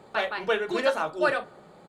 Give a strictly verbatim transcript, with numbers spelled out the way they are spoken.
ไปมึงเป็นผู้เจ้าสาวกู